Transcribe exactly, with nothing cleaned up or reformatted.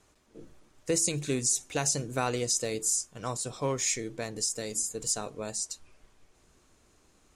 This includes Pleasant Valley Estates and also Horseshoe Bend Estates to the southwest.